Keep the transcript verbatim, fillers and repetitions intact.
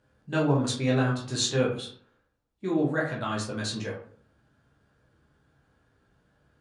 No one must be allowed to disturb us. You will recognize the messenger.